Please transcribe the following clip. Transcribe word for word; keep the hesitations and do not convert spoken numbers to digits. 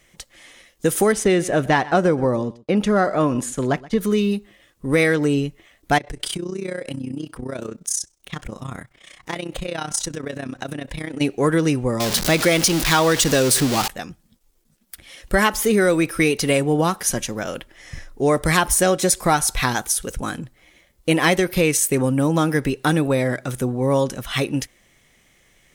The forces of that other world enter our own selectively, rarely, by peculiar and unique roads, capital R, adding chaos to the rhythm of an apparently orderly world by granting power to those who walk them. Perhaps the hero we create today will walk such a road, or perhaps they'll just cross paths with one. In either case, they will no longer be unaware of the world of heightened